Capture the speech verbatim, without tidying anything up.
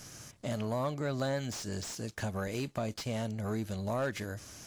and longer lenses that cover eight by ten or even larger